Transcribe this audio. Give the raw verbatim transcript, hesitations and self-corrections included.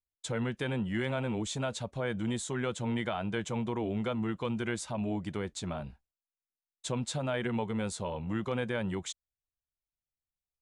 젊을 때는 유행하는 옷이나 잡화에 눈이 쏠려 정리가 안 될 정도로 온갖 물건들을 사 모으기도 했지만 점차 나이를 먹으면서 물건에 대한 욕심